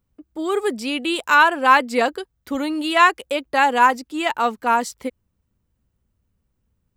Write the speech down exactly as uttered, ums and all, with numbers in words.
पूर्व G D R राज्यक थुरिंगियाक एकटा राजकीय अवकाश थिक।